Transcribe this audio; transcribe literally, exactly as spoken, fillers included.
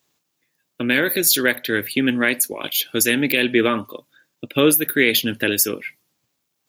America's director of Human Rights Watch, Jose Miguel Vivanco, opposed the creation of Telesur.